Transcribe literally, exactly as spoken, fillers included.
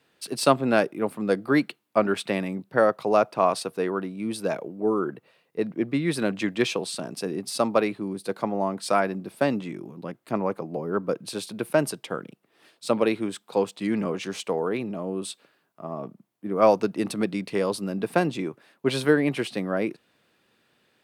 It's something that, you know, from the Greek understanding, parakletos, if they were to use that word, it, it'd be used in a judicial sense. It, it's somebody who is to come alongside and defend you, like kind of like a lawyer, but it's just a defense attorney. Somebody who's close to you, knows your story, knows uh, you know all the intimate details, and then defends you, which is very interesting, right?